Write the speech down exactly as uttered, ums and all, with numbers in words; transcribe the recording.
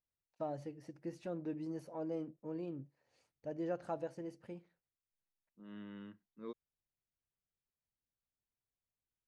Enfin, c'est- cette question de business en ligne, en ligne, t'as déjà traversé l'esprit? Hmm,